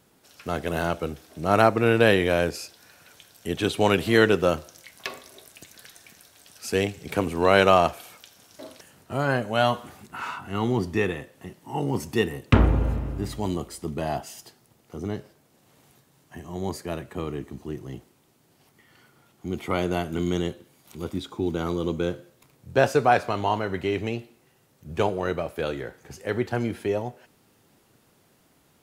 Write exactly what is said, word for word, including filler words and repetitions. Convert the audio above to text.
Not gonna happen. Not happening today, you guys. It just won't adhere to the, see, it comes right off. All right, well, I almost did it. I almost did it. This one looks the best, doesn't it? I almost got it coated completely. I'm gonna try that in a minute. Let these cool down a little bit. Best advice my mom ever gave me, don't worry about failure. Because every time you fail,